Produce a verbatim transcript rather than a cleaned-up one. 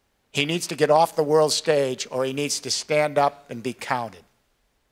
He needs to get off the world stage, or he needs to stand up and be counted.